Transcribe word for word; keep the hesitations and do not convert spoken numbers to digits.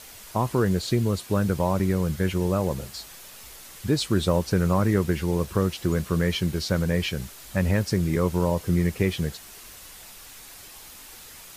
offering a seamless blend of audio and visual elements. This results in an audiovisual approach to information dissemination, enhancing the overall communication experience.